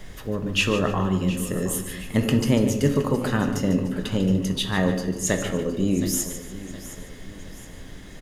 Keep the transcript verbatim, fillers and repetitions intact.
for mature audiences and contains difficult content pertaining to childhood sexual abuse.